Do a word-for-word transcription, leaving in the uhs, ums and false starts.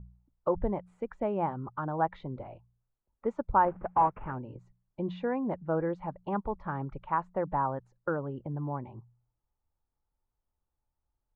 Open at six A M on Election Day. This applies to all counties, ensuring that voters have ample time to cast their ballots early in the morning.